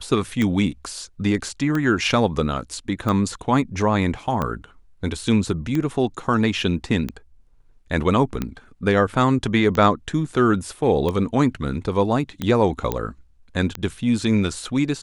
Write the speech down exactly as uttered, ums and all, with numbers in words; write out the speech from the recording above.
lapse of a few weeks, the exterior shell of the nuts becomes quite dry and hard and assumes a beautiful carnation tint, and when opened, they are found to be about two-thirds full of an ointment of a light yellow color and diffusing the sweetest